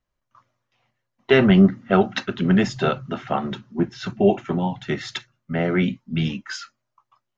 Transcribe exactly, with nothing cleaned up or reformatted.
Deming helped administer the fund with support from artist Mary Meigs.